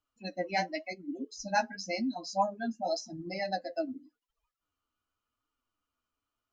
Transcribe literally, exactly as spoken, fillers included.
El secretariat d'aquest grup serà present als òrgans de l'Assemblea de Catalunya.